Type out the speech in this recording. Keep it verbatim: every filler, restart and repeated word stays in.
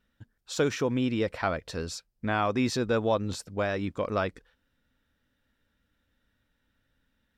social media characters. Now, these are the ones where you've got like